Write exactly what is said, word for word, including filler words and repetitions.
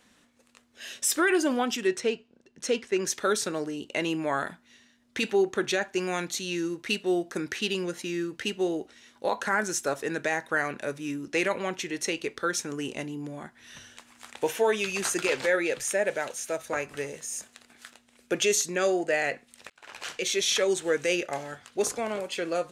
Spirit doesn't want you to take take things personally anymore. People projecting onto you, people competing with you, people, all kinds of stuff in the background of you. They don't want you to take it personally anymore. Before, you used to get very upset about stuff like this. But just know that it just shows where they are. What's going on with your love